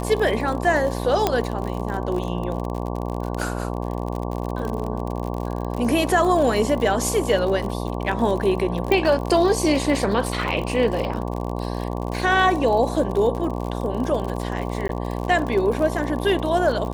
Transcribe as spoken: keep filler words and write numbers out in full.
基本上在所有的场景下都应用。嗯，你可以再问我一些比较细节的问题，然后我可以给你回答。这个东西是什么材质的呀？它有很多不同种的材质，但比如说像是最多的的话